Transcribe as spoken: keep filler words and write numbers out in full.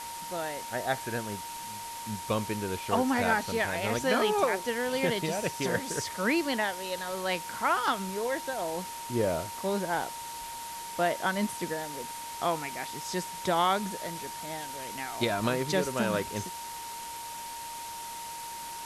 but I accidentally bump into the shorts. Oh my gosh, sometimes. yeah, I I'm accidentally like, no! tapped it earlier and it just started screaming at me, and I was like, calm yourself. Yeah. Close up. But on Instagram, it's, oh my gosh, it's just dogs and Japan right now. Yeah, my, if you just go to my, like, Inst-